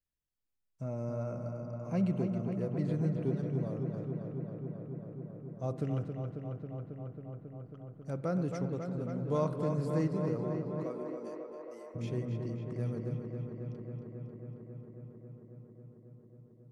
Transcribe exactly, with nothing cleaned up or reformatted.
Ee, hangi dönem? Ya birinin dönemi var. Hatırla. Ya ben de çok hatırlamıyorum. Bu Akdeniz'deydi de o şey mi değil bilemedim.